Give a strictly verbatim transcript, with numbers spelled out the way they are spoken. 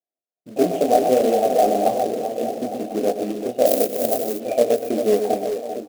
Dunkle Materie hat eine Masse, empfindet jedoch nicht sicher elektromagnetischer Wechselwirkung.